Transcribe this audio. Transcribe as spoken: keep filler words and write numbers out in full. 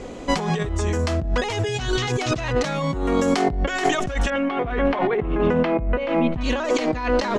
forget you. Baby, I'm not your cat down. Baby, you're taking my life away. Baby, you're not your cat down.